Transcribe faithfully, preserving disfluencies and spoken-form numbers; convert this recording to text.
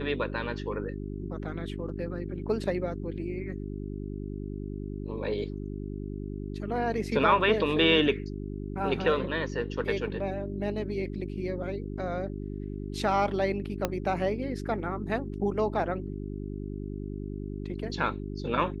भी बताना छोड़ दे। बताना छोड़ दे भाई, बिल्कुल सही बात बोली है भाई। चलो यार इसी सुनाओ भाई, तुम भी लिख हाँ लिखे हाँ हो ना ऐसे छोटे एक छोटे। मैं, मैंने भी एक लिखी है भाई। आ, चार लाइन की कविता है ये, इसका नाम है फूलों का रंग। ठीक है। अच्छा सुनाओ।